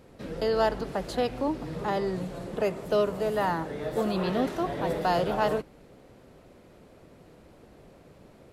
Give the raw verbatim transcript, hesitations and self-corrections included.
Eduardo Pacheco, al rector de la Uniminuto, al padre Harold